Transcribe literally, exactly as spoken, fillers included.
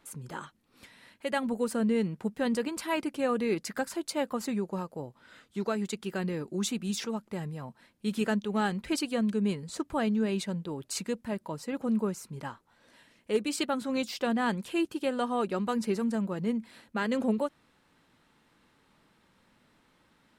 밝혔습니다. 해당 보고서는 보편적인 차일드 케어를 즉각 설치할 것을 요구하고 육아휴직 기간을 오십이 주로 확대하며 이 기간 동안 퇴직연금인 슈퍼애뉴에이션도 지급할 것을 권고했습니다. 에이비씨 방송에 출연한 케이티 갤러허 연방재정장관은 많은 권고